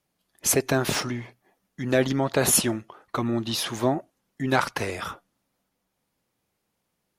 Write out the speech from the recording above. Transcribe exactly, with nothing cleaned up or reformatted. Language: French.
C'est un flux, une alimentation, comme on dit souvent, une artère.